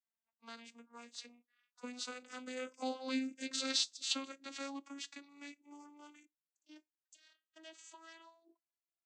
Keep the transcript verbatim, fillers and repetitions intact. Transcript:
Management rights in Queensland and they only exist so that developers can make more money. Yeah. And the final